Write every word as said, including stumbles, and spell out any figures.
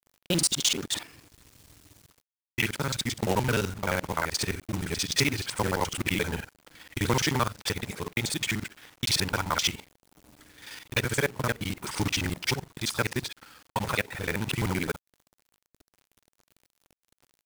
Institute. I første morgenmad var jeg på vej til universitetet for erhvervsstuderende, Hiroshima Technical Institute i Senbamashi. Jeg befandt mig i Fujimicho-distriktet omkring halvanden kilometer